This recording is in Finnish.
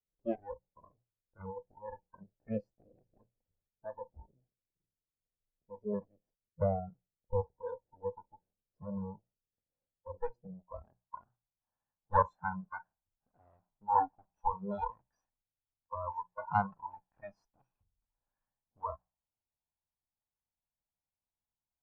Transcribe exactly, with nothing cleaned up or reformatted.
kirjoittaa tällaisen erittäin kristillisen näkökulman. Esimerkiksi tämä kohta, jossa Jeesus sanoo on tekstin mukaan, että jos häntä voi kutsua mieheksi, tai että hän oli Kristus. Ja